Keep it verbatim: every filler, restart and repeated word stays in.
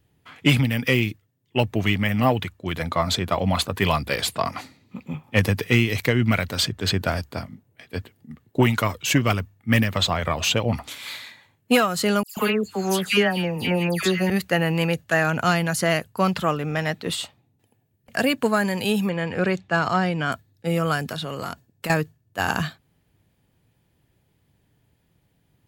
ihminen ei loppuviimein nauti kuitenkaan siitä omasta tilanteestaan. Että et ei ehkä ymmärretä sitten sitä, että et, et, kuinka syvälle menevä sairaus se on. Joo, silloin kun riippuvuus jää, niin, niin, niin kyllä yhteinen nimittäjä on aina se kontrollin menetys. Riippuvainen ihminen yrittää aina jollain tasolla käyttää